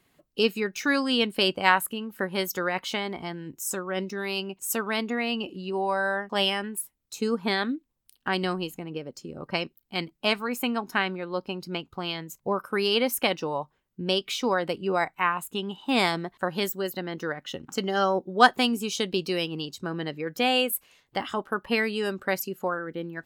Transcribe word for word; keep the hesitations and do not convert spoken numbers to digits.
If you're truly in faith asking for his direction and surrendering, surrendering your plans to him, I know he's going to give it to you, okay? And every single time you're looking to make plans or create a schedule, make sure that you are asking him for his wisdom and direction to know what things you should be doing in each moment of your days that help prepare you and press you forward in your